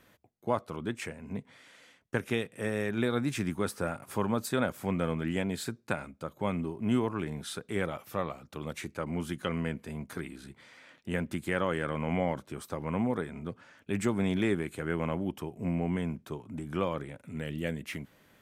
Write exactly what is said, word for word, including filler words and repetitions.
quattro decenni, perché eh, le radici di questa formazione affondano negli anni settanta, quando New Orleans era, fra l'altro, una città musicalmente in crisi. Gli antichi eroi erano morti o stavano morendo, le giovani leve che avevano avuto un momento di gloria negli anni cinquanta